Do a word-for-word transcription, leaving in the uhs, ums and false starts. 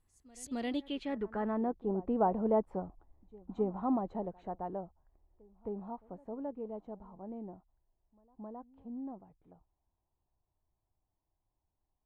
स्मरणिकेच्या दुकानानं किमती वाढवल्याचं जेव्हा माझ्या लक्षात आलं तेव्हा फसवलं गेल्याच्या भावनेनं मला खिन्न वाटलं.